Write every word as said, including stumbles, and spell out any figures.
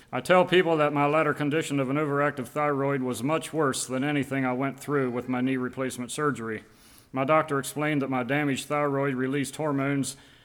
I tell people that my latter condition of an overactive thyroid was much worse than anything I went through with my knee replacement surgery. My doctor explained that my damaged thyroid released hormones